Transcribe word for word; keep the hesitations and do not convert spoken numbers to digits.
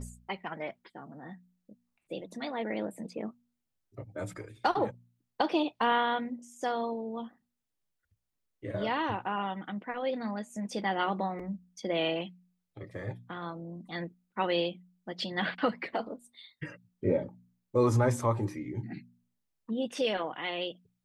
I found it, so I'm gonna save it to my library, listen to. Oh, that's good. Oh, yeah. Okay. Um, so yeah, yeah. Um, I'm probably gonna listen to that album today. Okay. Um, and probably let you know how it goes. Yeah. Well, it was nice talking to you. You too. I